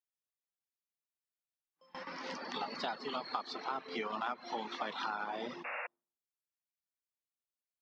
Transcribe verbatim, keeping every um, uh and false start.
หลังจากที่เราปรับสภาพผิวนะครับโคมไฟท้าย